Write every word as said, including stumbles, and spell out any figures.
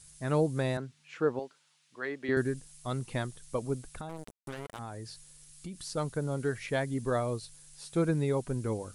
An old man, shriveled, gray-bearded, unkempt, but with kind gray eyes, deep sunken under shaggy brows, stood in the open door.